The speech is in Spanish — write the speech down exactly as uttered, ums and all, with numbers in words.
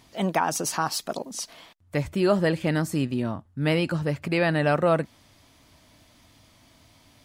in Gaza's hospitals. Testigos del genocidio. Médicos describen el horror